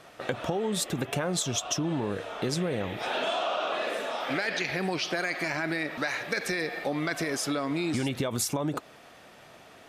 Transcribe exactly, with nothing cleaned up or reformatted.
Opposed to the cancer's tumor, Israel. Unity of Islamic